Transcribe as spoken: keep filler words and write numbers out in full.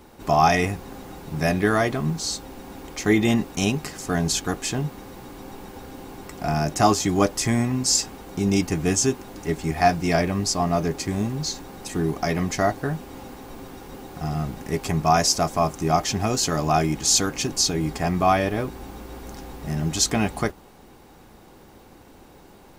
buy vendor items, trade in ink for inscription. Uh, tells you what toons you need to visit if you have the items on other toons through item tracker. Um, it can buy stuff off the auction house or allow you to search it so you can buy it out. And I'm just going to quick